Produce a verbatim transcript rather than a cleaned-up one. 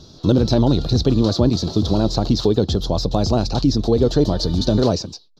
Limited time only. Participating U S Wendy's includes one ounce Takis Fuego chips while supplies last. Takis and Fuego trademarks are used under license.